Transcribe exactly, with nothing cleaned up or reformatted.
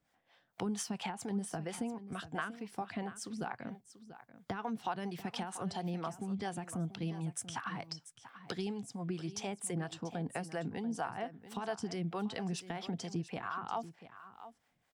Bundesverkehrsminister Wissing macht nach wie vor keine Zusage. Darum fordern die Verkehrsunternehmen aus Niedersachsen und Bremen jetzt Klarheit. Bremens Mobilitätssenatorin Özlem Ünsal forderte den Bund im Gespräch mit der D P A auf,